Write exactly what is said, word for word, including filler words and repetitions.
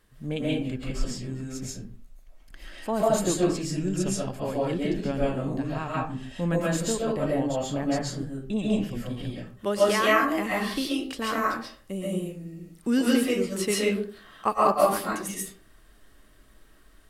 maniodepressiv lidelse. For at forstå disse lidelser og for at hjælpe de børn og unge, der har dem, må man forstå, hvordan vores opmærksomhed egentlig fungerer. Vores hjerne er helt klart øh, udviklet til at opfange